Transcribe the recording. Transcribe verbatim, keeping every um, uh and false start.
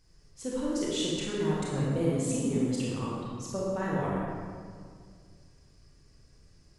Suppose it should turn out to have been a senior Mister Pond, spoke Bywater.